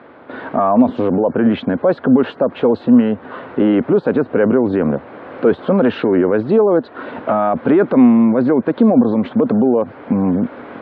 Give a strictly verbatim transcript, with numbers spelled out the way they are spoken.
У нас уже была приличная пасека, больше ста пчелосемей, и плюс отец приобрел землю. То есть он решил ее возделывать, при этом возделать таким образом, чтобы это было